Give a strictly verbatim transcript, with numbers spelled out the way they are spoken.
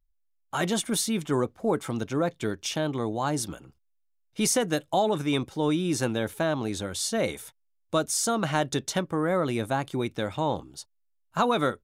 I just received a report from the director, Chandler Wiseman. He said that all of the employees and their families are safe, but some had to temporarily evacuate their homes. However,